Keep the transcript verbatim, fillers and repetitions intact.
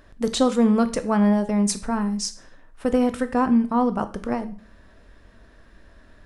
The children looked at one another in surprise, for they had forgotten all about the bread.